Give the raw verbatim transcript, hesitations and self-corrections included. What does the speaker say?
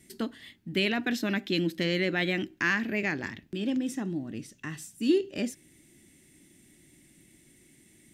de la persona a quien ustedes le vayan a regalar. Miren, mis amores, así es